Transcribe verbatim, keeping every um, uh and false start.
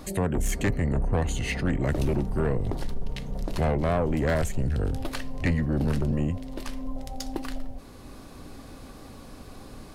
started skipping across the street like a little girl, while loudly asking her, "Do you remember me?"